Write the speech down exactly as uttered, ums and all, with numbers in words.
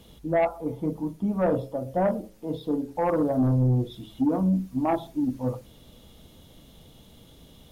La Ejecutiva Estatal es el órgano de decisión más importante.